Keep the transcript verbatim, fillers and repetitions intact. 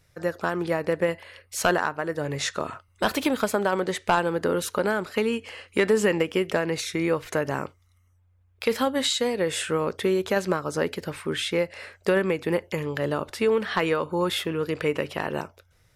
دقیق برمیگرده به سال اول دانشگاه. وقتی که میخواستم در موردش برنامه درست کنم خیلی یاد زندگی دانشجویی افتادم. کتاب شعرش رو توی یکی از مغازه‌های کتاب فروشی دور میدون انقلاب توی اون هیاهو و شلوغی پیدا کردم.